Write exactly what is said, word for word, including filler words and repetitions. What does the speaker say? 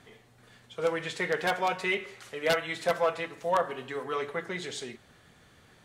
So then we just take our Teflon tape. If you haven't used Teflon tape before, I'm going to do it really quickly just so you